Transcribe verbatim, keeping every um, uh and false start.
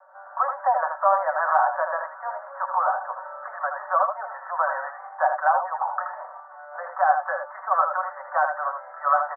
Questa è la storia narrata da Lezioni di cioccolato, film d'esordio del giovane regista Claudio Copellini. Nel cast ci sono attori del calibro di Violante